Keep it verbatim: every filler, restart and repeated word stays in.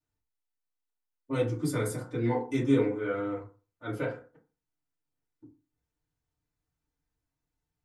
Ouais, du coup, ça l'a certainement aidé en vrai, euh, à le faire.